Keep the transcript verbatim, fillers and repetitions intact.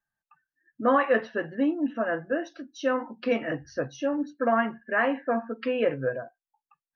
Mei it ferdwinen fan it busstasjon kin it statsjonsplein frij fan ferkear wurde.